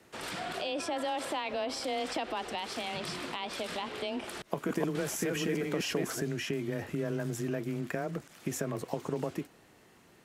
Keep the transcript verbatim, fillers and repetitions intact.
És az országos csapatversenyen is elsők lettünk. A kötélugrás szépségét a sokszínűsége jellemzi leginkább, hiszen az akrobatik